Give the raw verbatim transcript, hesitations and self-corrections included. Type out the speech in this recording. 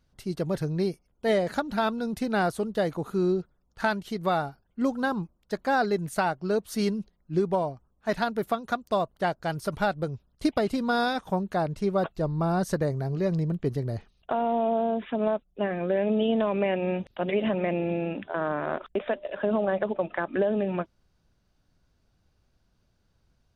ที่จะมาถึงนี้แต่คำถามหนึ่งที่น่าสนใจก็คือท่านคิดว่าลูกน้ำจะกล้าเล่นสากเลิฟซีนหรือบ่ให้ท่านไปฟังคำตอบจากการสัมภาษณ์เบิ่งที่ไปที่มาของการที่ว่าจะมาแสดงหนังเรื่องนี้มันเป็นจังได๋เอ่อสำหรับหนังเรื่องนี้เนาะแม่นตอนนี้ท่านแม่นอ่าเคยทำงานกับผู้กำกับเรื่องนึงมา